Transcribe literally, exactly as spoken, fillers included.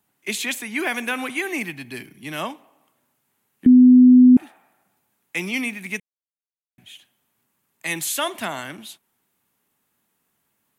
It's just that you haven't done what you needed to do, you know? And you needed to get changed. And sometimes